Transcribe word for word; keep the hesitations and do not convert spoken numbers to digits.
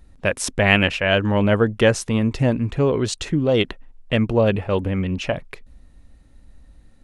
That Spanish admiral never guessed the intent until it was too late, and blood held him in check.